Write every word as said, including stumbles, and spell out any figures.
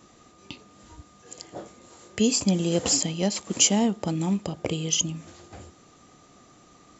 песня лепса я скучаю по нам по прежним